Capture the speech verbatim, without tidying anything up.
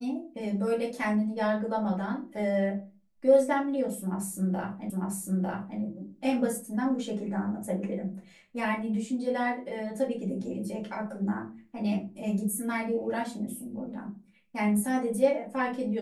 e, böyle kendini yargılamadan e, gözlemliyorsun aslında. Yani aslında hani en basitinden bu şekilde anlatabilirim. Yani düşünceler e, tabii ki de gelecek aklına. Hani e, gitsinler diye uğraşmıyorsun buradan. Yani sadece fark ediyorsun.